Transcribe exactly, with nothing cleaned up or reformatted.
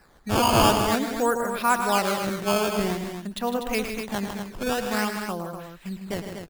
Draw on one quart of hot water and boil it in until the paste becomes a pale brown color and thick.